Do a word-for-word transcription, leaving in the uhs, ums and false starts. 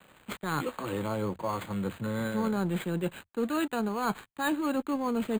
した。偉いお母さんですね。そうなんですよ。で、届いたのは台風ろくごうの接